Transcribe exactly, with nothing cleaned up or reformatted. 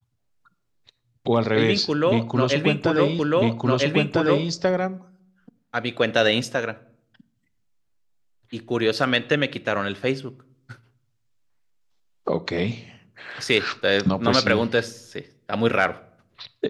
O al Él revés, vinculó, vinculó no, su él cuenta de, vinculó, in- culó, vinculó no, su él cuenta de vinculó Instagram. a mi cuenta de Instagram. Y curiosamente me quitaron el Facebook. Ok. Sí, eh, No, no pues me sí. preguntes, sí, está muy raro.